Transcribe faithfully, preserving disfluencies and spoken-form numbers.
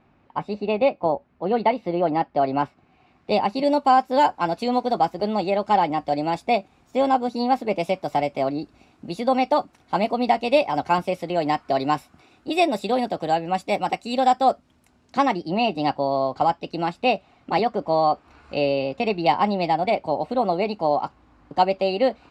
足ひれでこう泳いだりするようになっております。で、アヒルのパーツはあの注目度抜群のイエローカラーになっておりまして、必要な部品はすべてセットされており、ビシ止めとはめ込みだけであの完成するようになっております。以前の白いのと比べまして、また黄色だとかなりイメージがこう変わってきまして、まあ、よくこう、えー、テレビやアニメなどでこうお風呂の上にこう浮かべている